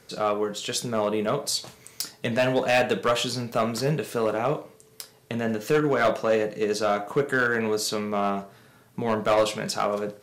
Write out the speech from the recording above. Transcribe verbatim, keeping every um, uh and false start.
uh, where it's just the melody notes. And then we'll add the brushes and thumbs in to fill it out. And then the third way I'll play it is uh, quicker and with some uh, more embellishments, how I would